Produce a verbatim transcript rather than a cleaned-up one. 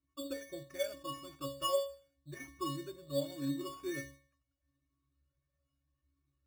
qualquer função estatal desprovida de dó no erro grosseiro.